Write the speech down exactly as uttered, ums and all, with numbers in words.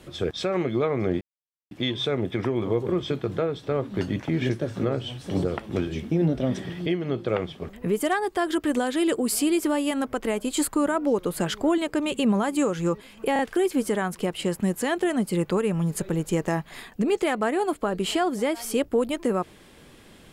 Самый главный и самый тяжелый вопрос – это доставка детишек в наш да, музей. Именно транспорт. Именно транспорт. Ветераны также предложили усилить военно-патриотическую работу со школьниками и молодежью и открыть ветеранские общественные центры на территории муниципалитета. Дмитрий Оборенов пообещал взять все поднятые вопросы